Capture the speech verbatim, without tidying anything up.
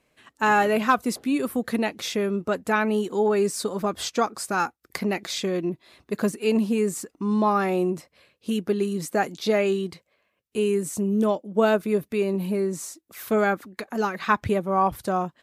Uh, they have this beautiful connection, but Danny always sort of obstructs that connection because in his mind, he believes that Jade is not worthy of being his forever, like, happy ever after.